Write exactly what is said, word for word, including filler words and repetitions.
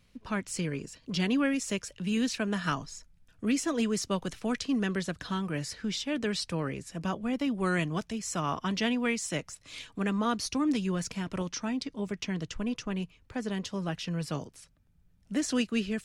Part series, January sixth, Views from the House. Recently, we spoke with fourteen members of Congress who shared their stories about where they were and what they saw on January sixth when a mob stormed the U S Capitol trying to overturn the twenty twenty presidential election results. This week, we hear